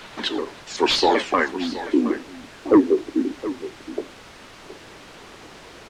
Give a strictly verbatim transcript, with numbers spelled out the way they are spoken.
For sci-fi.